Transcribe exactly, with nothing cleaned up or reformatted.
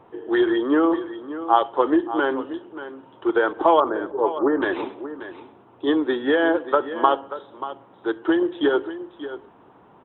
we renew our commitment to the empowerment of women in the year that marks the twentieth